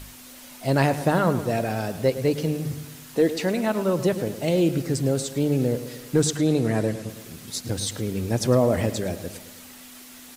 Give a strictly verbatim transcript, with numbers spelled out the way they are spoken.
And I have found that uh, they, they can, they're turning out a little different. A, because no screening, no screening rather, no screening, that's where all our heads are at.